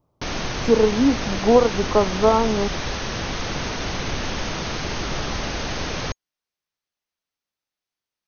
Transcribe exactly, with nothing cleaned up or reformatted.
террорист в городе Казани.